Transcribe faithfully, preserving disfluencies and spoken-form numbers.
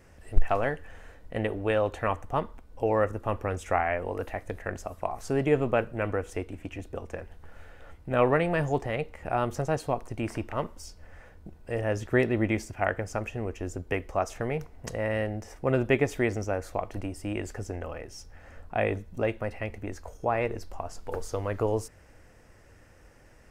impeller, and it will turn off the pump, or if the pump runs dry, it will detect and turn itself off. So they do have a number of safety features built in. Now, running my whole tank, um, since I swapped to D C pumps, it has greatly reduced the power consumption, which is a big plus for me. And one of the biggest reasons I've swapped to D C is because of noise. I like my tank to be as quiet as possible, so my goals